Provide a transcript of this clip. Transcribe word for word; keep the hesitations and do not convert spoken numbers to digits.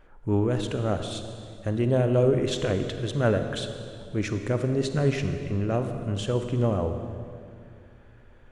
will rest on us, and in our low estate as Malaks we shall govern this nation in love and self-denial.